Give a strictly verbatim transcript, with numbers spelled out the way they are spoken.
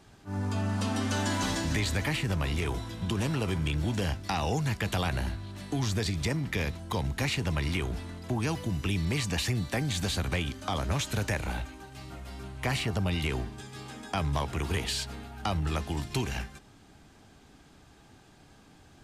Des de Caixa de Manlleu donem la benvinguda a Ona Catalana. Us desitgem que, com Caixa de Manlleu, pugueu complir més de cent anys de servei a la nostra terra. Caixa de Manlleu, amb el progrés, amb la cultura.